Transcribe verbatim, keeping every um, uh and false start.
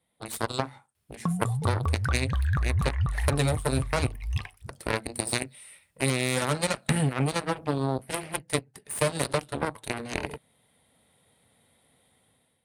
ويصلّح ويشوف الأخطاء وتطوير ويبدأ لحد ما يوصل للحل، خدت بالك أنت إزاي؟ آآ عندنا عندنا برضه في حتّة فَن إدارة الوقت، يعني